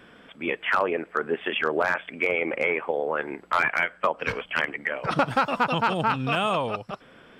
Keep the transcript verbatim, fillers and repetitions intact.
to be Italian for "This is your last game, a-hole," and I, I felt that it was time to go. Oh, no.